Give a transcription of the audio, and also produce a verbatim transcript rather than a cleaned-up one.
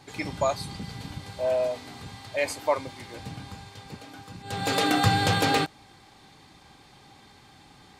aqui no Paço uh, a essa forma de viver.